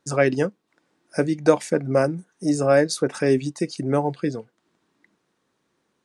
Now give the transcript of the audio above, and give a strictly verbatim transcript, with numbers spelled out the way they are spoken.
israélien, Avigdor Feldman, Israël souhaiterait éviter qu'il meure en prison.